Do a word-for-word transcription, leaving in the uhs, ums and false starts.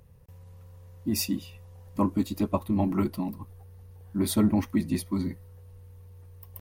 Ici, dans le petit appartement bleu tendre, le seul dont je puisse disposer.